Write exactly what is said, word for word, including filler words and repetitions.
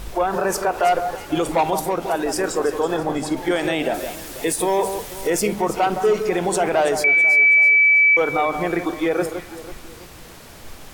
puedan rescatar y los podamos fortalecer, sobre todo en el municipio de Neira. Esto es importante y queremos agradecer al gobernador Henry Gutiérrez